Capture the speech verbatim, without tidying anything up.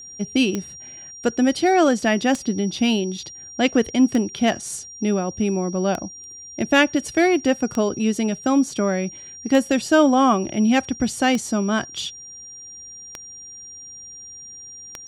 a thief, but the material is digested and changed, like with Infant Kiss, new L P more below. In fact, it's very difficult using a film story because they're so long and you have to precise so much.